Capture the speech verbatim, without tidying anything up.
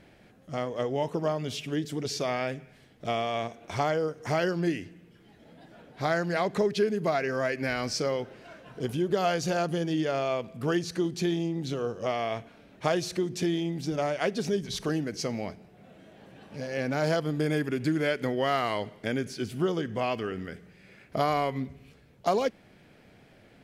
Uh, I walk around the streets with a sign, uh, hire, hire me. Hire me. I'll coach anybody right now. So if you guys have any uh, grade school teams or uh, high school teams, and I, I just need to scream at someone. And I haven't been able to do that in a while, and it's, it's really bothering me. Um, I like